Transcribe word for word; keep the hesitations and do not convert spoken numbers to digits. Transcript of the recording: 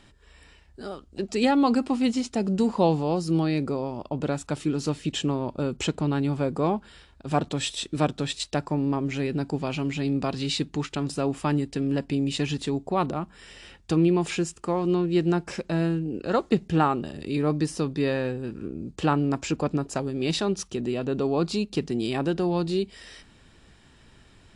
No, ja mogę powiedzieć tak duchowo z mojego obrazka filozoficzno-przekonaniowego. Wartość, wartość taką mam, że jednak uważam, że im bardziej się puszczam w zaufanie, tym lepiej mi się życie układa. To mimo wszystko no jednak e, robię plany i robię sobie plan na przykład na cały miesiąc, kiedy jadę do Łodzi, kiedy nie jadę do Łodzi.